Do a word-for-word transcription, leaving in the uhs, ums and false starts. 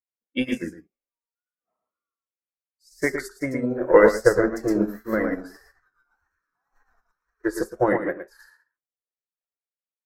easily. sixteen or seventeen flings. Disappointment.